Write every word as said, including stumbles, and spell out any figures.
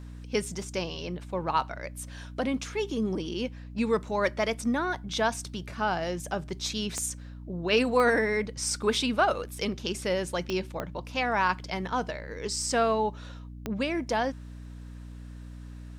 his disdain for Roberts. But intriguingly, you report that it's not just because of the chief's wayward, squishy votes in cases like the Affordable Care Act and others. So where does